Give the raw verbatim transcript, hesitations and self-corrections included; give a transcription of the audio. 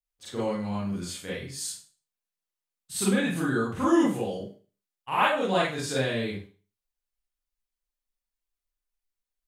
What's going on with his face? Submitted for your approval, I would like to say